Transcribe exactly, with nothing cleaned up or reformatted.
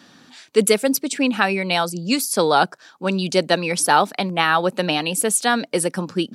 The difference between how your nails used to look when you did them yourself and now with the Mani system is a complete